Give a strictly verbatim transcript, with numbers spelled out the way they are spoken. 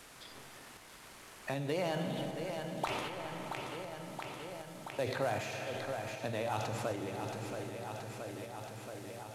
And then, then, then, they crash, they crash, and they utter failure, utter failure, utter failure, utter failure.